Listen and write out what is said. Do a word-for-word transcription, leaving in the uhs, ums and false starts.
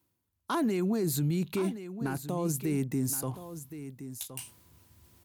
A na-enwe ezumike na Tọzdee dị nsọ.